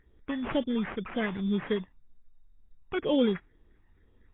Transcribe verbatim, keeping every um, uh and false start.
Then suddenly subsiding, he said, "But Ollie,